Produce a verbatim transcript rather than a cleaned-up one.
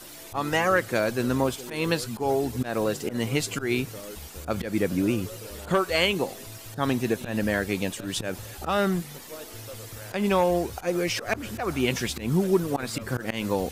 America than the most famous gold medalist in the history of W W E, Kurt Angle, coming to defend America against Rusev. Um, and you know, I wish I mean, that would be interesting. Who wouldn't want to see Kurt Angle